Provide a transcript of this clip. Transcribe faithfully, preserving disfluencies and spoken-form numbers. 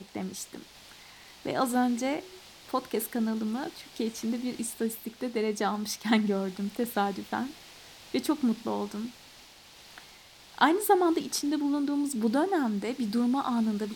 demiştim. Ve az önce podcast kanalımı Türkiye içinde bir istatistikte derece almışken gördüm tesadüfen. Ve çok mutlu oldum. Aynı zamanda içinde bulunduğumuz bu dönemde bir durma anında, bir